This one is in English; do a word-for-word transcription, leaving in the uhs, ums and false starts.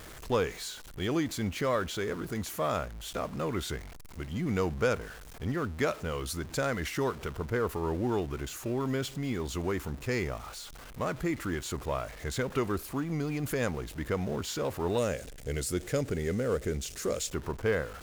place. The elites in charge say everything's fine, stop noticing. But you know better. And your gut knows that time is short to prepare for a world that is four missed meals away from chaos. My Patriot Supply has helped over three million families become more self-reliant and is the company Americans trust to prepare.